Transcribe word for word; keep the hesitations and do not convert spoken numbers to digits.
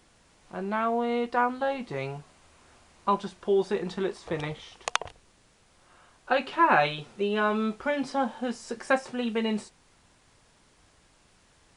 And now we're downloading. I'll just pause it until it's finished. Okay, the um, printer has successfully been installed.